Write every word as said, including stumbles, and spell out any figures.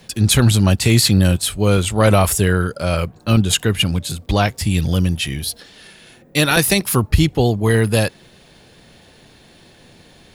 in terms of my tasting notes was right off their uh, own description, which is black tea and lemon juice. And I think for people where that